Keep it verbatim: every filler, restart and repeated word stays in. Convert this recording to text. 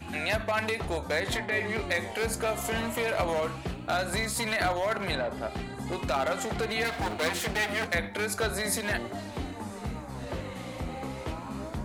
अनन्या पांडे को best debut actress का film fair award आज जी सिने अवार्ड मिला था, तो तारा सुतारिया को बेस्ट डेब्यू एक्ट्रेस का जी सिने